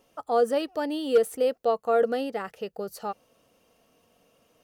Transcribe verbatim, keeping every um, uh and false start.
अझै पनि यसले पकडमै राखेको छ।